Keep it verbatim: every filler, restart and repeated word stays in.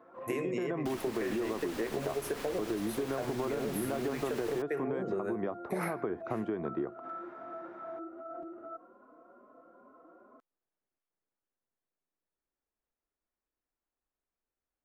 이재명 모습을 이어가고 있습니다. 어제 이재명 후보는 이낙연 전 대표의 손을 잡으며 통합을 강조했는데요.